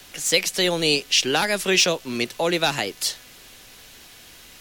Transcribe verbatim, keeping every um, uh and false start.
sechster Juni Schlagerfrühschoppen mit Oliver Heid.